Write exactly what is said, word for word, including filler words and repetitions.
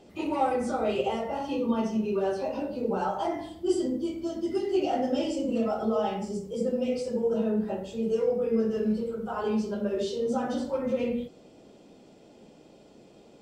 Hey Warren, sorry, uh, Beth here from I T V Wales. Hope, hope you're well. And listen, the, the, the good thing and the amazing thing about the Lions is, is the mix of all the home countries. They all bring with them different values and emotions. I'm just wondering,